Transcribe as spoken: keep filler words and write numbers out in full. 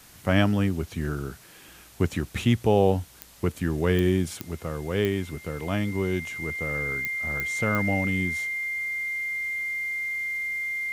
family, with your with your people, with your ways, with our ways, with our language, with our, our ceremonies.